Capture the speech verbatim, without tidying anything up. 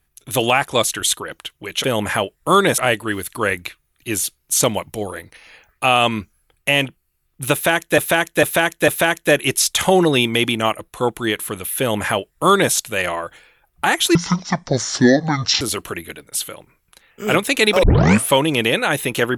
the lackluster script, which film how earnest, I agree with Greg, is somewhat boring. Um, and the fact that fact that fact that fact that it's tonally maybe not appropriate for the film, how earnest they are. I actually think the performances are pretty good in this film. I don't think anybody oh. phoning it in. I think everybody